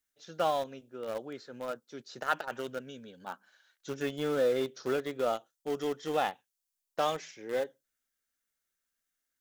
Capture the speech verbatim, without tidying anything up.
知道那个为什么就其他大洲的命名嘛？就是因为除了这个欧洲之外，当时